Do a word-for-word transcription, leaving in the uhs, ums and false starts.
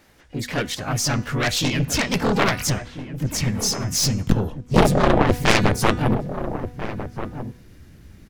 He's coached by Sam Qureshi and technical director of the Tennis in Singapore. Here's one of my favourites on him.